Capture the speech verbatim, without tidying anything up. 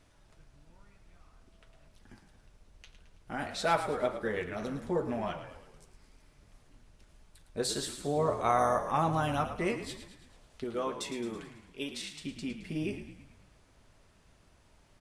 Alright, software upgrade, another important one. This is for our online updates. You go to H T T P